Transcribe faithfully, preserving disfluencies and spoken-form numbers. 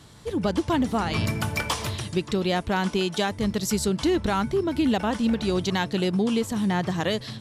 ඉරුබදු පනවයි. Victoria ප්‍රාන්තයේ ජාත්‍යන්තර සිසුන්ට ප්‍රාන්තය මගින් ලබා දීමට යෝජනා කළ මූල්‍ය සහනාධාර